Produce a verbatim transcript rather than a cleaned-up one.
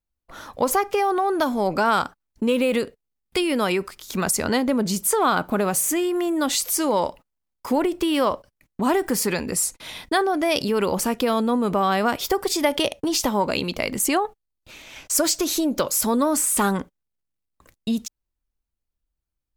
お酒を飲んだ方が寝れるっていうのはよく聞きますよね。でも実はこれは睡眠の質を、クオリティを悪くするんです。なので夜お酒を飲む場合は一口だけにした方がいいみたいですよ。そしてヒントそのさん。いち